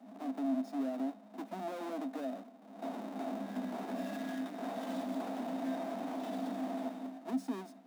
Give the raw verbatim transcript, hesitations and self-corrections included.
something in Seattle, if you know where to go. This is